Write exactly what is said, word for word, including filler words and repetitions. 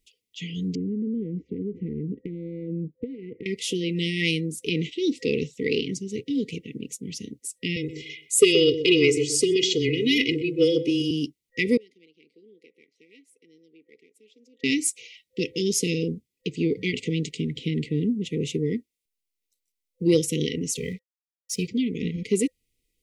John doing the math all the time. Um, but actually nines in half go to three. And so I was like, oh, okay, that makes more sense. Um, so anyways, there's so much to learn on that. And we will be, everyone coming to Cancun will get that class. And then there'll be breakout sessions with us. But also, if you aren't coming to Can- Cancun, which I wish you were, we'll sell it in the store. So you can learn about it. Because it's